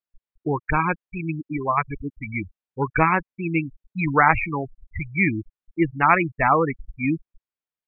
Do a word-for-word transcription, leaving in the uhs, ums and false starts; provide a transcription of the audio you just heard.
or God seeming illogical to you, or God seeming irrational to you, is not a valid excuse